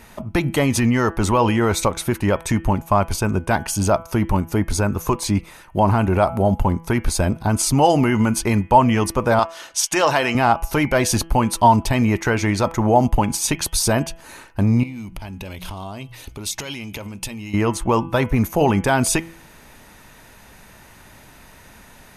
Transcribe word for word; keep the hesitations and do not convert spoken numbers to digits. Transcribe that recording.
Big gains in Europe as well. The Euro Stoxx fifty up two point five percent. The DAX is up three point three percent. The F T S E one hundred up one point three percent. And small movements in bond yields, but they are still heading up. Three basis points on ten-year treasuries up to one point six percent. A new pandemic high. But Australian government ten-year yields, well, they've been falling down six